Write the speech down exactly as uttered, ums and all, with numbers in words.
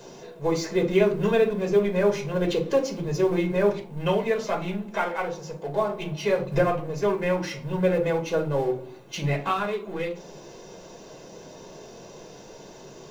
voi scrie pe el numele Dumnezeului meu și numele cetății Dumnezeului meu, noul Ierusalim, care are să se pogoare din cer de la Dumnezeul meu și numele meu cel nou. Cine are urechi